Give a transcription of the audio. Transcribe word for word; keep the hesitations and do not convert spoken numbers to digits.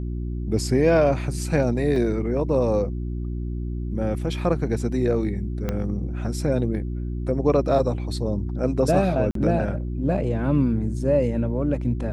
بس هي حاسسها يعني ايه رياضة، ما فيهاش حركة جسدية أوي. انت حاسسها يعني ب- انت مجرد قاعد على الحصان، هل ده صح لا ولا انا؟ لا لا يا عم، ازاي؟ انا بقول لك انت